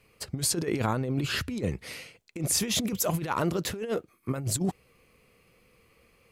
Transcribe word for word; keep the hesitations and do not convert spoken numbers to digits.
müsste der Iran nämlich spielen. Inzwischen gibt es auch wieder andere Töne. Man sucht